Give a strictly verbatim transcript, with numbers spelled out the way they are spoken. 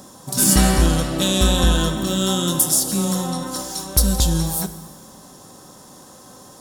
December air burns the skin, touch of